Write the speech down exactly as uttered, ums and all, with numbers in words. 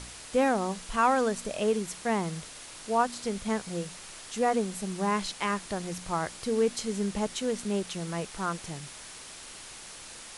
Daryl, powerless to aid his friend, watched intently, dreading some rash act on his part to which his impetuous nature might prompt him.